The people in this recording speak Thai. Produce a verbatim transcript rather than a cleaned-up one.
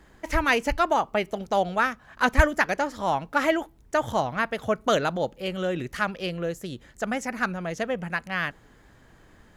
ทำไมฉันก็บอกไปตรงๆว่าเอาถ้ารู้จักกับเจ้าของก็ให้ลูกเจ้าของอ่ะเป็นคนเปิดระบบเองเลยหรือทำเองเลยสิจะไม่ฉันทำทำไมฉันเป็นพนักงาน